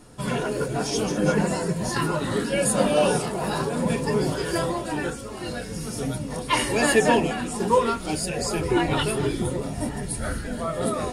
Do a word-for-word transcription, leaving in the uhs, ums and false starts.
Ouais, c'est bon là. C'est bon là. Ah, c'est, c'est bon.